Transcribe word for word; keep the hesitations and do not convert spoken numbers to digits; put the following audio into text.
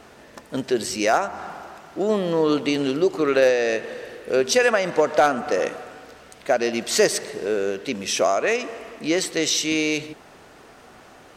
întârzia, unul din lucrurile cele mai importante care lipsesc Timișoarei este și